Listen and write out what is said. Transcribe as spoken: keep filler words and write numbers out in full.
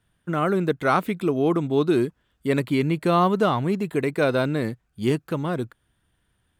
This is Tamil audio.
நாளும் இந்த டிராஃபிக்ல ஓடும் போது எனக்கு என்னிக்காவது அமைதி கிடைக்காதான்னு ஏக்கமா இருக்கு.